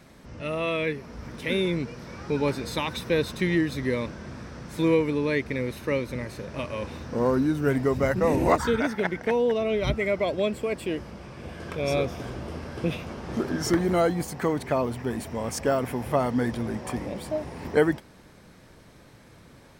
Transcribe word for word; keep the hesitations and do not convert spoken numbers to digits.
Uh, came, what was it, Sox Fest two years ago. Flew over the lake and it was frozen. I said, uh-oh. Oh, you was ready to go back home. I said, it's going to be cold. I don't. I think I brought one sweatshirt. Uh, so, so, you know, I used to coach college baseball. I scouted for five major league teams. Every